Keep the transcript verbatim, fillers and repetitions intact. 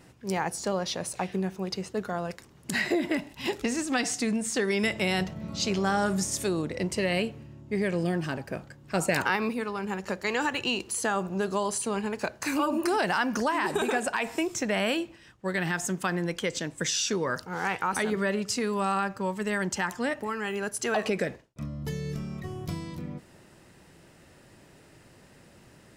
Yeah, it's delicious. I can definitely taste the garlic. This is my student, Serena, and she loves food. And today, you're here to learn how to cook. How's that? I'm here to learn how to cook. I know how to eat, so the goal is to learn how to cook. Oh, good. I'm glad, because I think today we're going to have some fun in the kitchen, for sure. All right, awesome. Are you ready to uh, go over there and tackle it? Born ready. Let's do it. Okay, good.